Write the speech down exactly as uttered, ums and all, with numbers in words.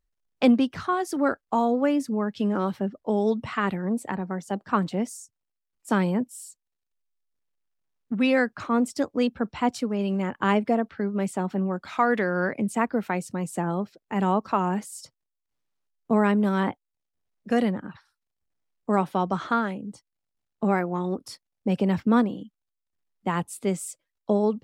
And because we're always working off of old patterns out of our subconscious, science, we are constantly perpetuating that I've got to prove myself and work harder and sacrifice myself at all cost, or I'm not good enough, or I'll fall behind, or I won't make enough money. That's this old